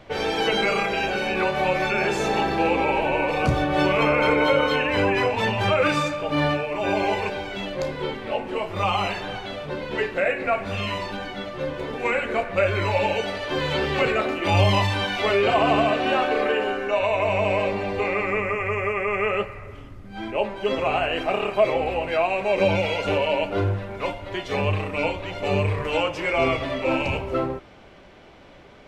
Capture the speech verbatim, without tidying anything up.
Quel cappello, quella chioma, quell'aria brillante, non piovrai farfallone amoroso, notte e giorno di torno girando.